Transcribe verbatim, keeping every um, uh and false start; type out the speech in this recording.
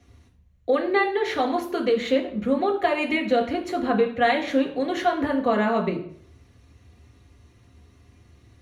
অন্যান্য সমস্ত দেশের ভ্রমণকারীদের যথেচ্ছভাবে প্রায়শই অনুসন্ধান করা হবে।